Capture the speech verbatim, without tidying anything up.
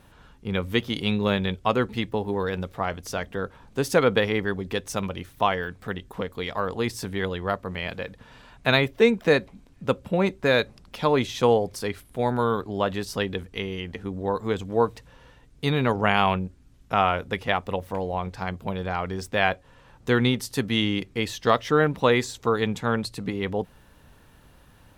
you know, Vicki England and other people who are in the private sector, this type of behavior would get somebody fired pretty quickly or at least severely reprimanded. And I think that the point that Kelly Schultz, a former legislative aide who wor- who has worked in and around uh, the Capitol for a long time, pointed out is that there needs to be a structure in place for interns to be able